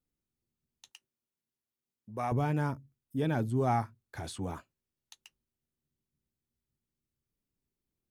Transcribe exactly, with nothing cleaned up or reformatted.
Babana yana zuwa kasuwa.